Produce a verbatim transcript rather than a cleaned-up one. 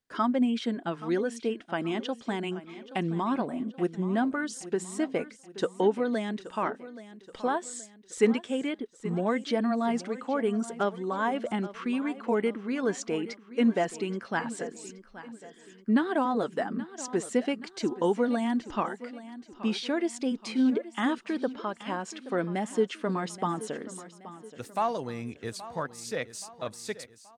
combination of real estate financial planning and modeling with numbers specific to Overland Park, plus syndicated, more generalized recordings of live and pre-recorded real estate investing classes. Not all of them specific to Overland Park. Be sure to stay tuned after the podcast for a message from our sponsors. The following is part six of six